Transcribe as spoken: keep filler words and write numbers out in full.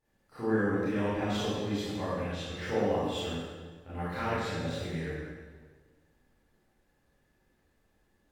career with the El Paso Police Department as a patrol officer, a narcotics investigator.